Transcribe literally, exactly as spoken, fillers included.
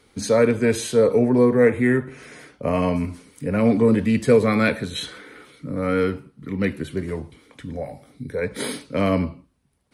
inside of this uh, overload right here. Um, and I won't go into details on that because uh, it'll make this video too long, okay? Um,